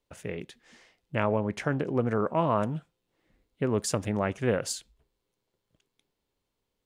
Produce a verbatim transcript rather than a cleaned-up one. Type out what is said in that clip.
F eight. Now when we turn the limiter on, it looks something like this.